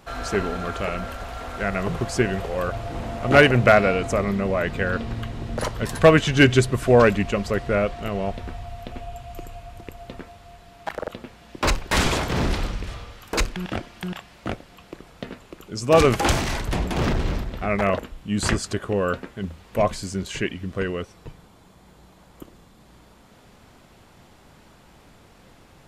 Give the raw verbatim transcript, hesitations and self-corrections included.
Save it one more time. Yeah, and I'm a quick saving ore. I'm not even bad at it, so I don't know why I care. I probably should do it just before I do jumps like that. Oh well. There's a lot of, I don't know, useless decor and boxes and shit you can play with.